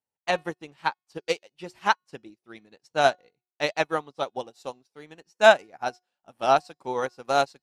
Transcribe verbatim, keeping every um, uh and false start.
everything had to, it just had to be three minutes thirty. Everyone was like, well, a song's three minutes thirty. It has a verse, a chorus, a verse, a